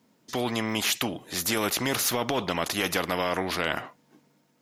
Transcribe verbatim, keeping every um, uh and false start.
Исполним мечту — сделать мир свободным от ядерного оружия.